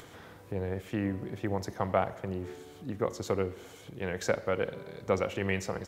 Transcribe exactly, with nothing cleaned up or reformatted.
You know, if you if you want to come back, then you've you've got to sort of you know accept that it, it does actually mean something.